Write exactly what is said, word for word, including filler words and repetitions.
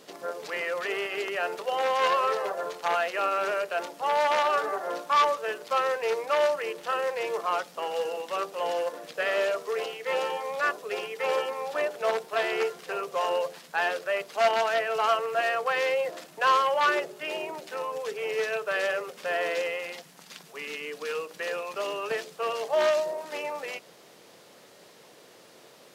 Weary and worn, tired and torn, houses burning, no returning, hearts overflow. They're grieving at leaving with no place to go. As they toil on their way, now I seem to hear them say, we will build a little home in the